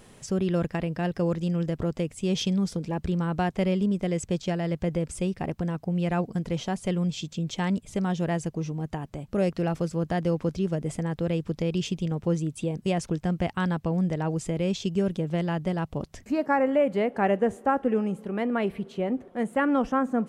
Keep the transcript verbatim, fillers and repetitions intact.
Surilor care încalcă ordinul de protecție și nu sunt la prima abatere, limitele speciale ale pedepsei, care până acum erau între șase luni și cinci ani, se majorează cu jumătate. Proiectul a fost votat deopotrivă de senatori ai puterii și din opoziție. Îi ascultăm pe Ana Păun de la U S R și Gheorghe Vela de la P O T. Fiecare lege care dă statului un instrument mai eficient înseamnă o șansă în